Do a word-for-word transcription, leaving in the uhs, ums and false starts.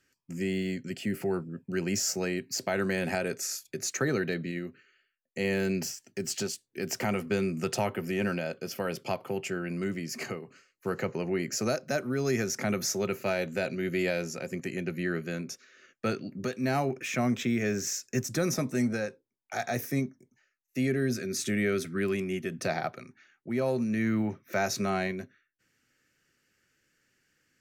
the the Q four release slate, Spider-Man had its its trailer debut, and it's just it's kind of been the talk of the internet as far as pop culture and movies go for a couple of weeks. So that that really has kind of solidified that movie as, I think, the end of year event. But but now Shang-Chi has it's done something that I, I think theaters and studios really needed to happen. We all knew Fast Nine